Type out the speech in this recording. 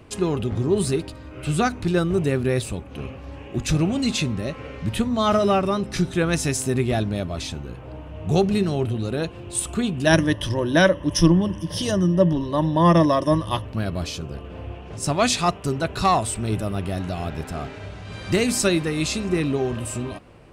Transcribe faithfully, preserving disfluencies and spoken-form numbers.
Lordu Grunzik tuzak planını devreye soktu. Uçurumun içinde bütün mağaralardan kükreme sesleri gelmeye başladı. Goblin orduları, squigler ve troller uçurumun iki yanında bulunan mağaralardan akmaya başladı. Savaş hattında kaos meydana geldi adeta. Dev sayıda yeşil derili ordusunun